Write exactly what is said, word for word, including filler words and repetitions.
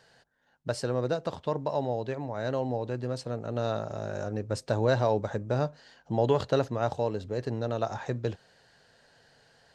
بس لما بدأت اختار بقى مواضيع معينة، والمواضيع دي مثلا انا آه، يعني بستهواها او بحبها، الموضوع اختلف معايا خالص. بقيت ان انا لا احب